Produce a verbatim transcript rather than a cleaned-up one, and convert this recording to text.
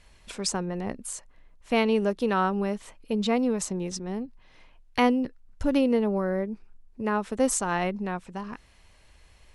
for some minutes, Fanny looking on with ingenuous amusement, and putting in a word, now for this side, now for that.